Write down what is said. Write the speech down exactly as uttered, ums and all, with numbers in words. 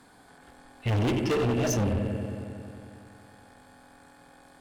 Er lebte in Essen.